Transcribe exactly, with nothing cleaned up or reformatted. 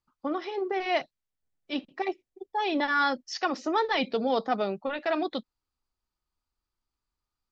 この辺で一回住みたいな、しかも住まないともう多分これからもっと